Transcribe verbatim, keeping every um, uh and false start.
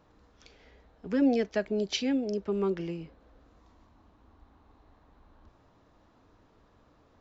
Вы мне так ничем не помогли.